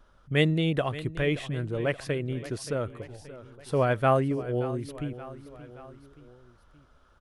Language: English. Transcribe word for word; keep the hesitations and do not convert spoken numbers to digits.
Men need occupation and Alexei needs a circle, so I value all these people.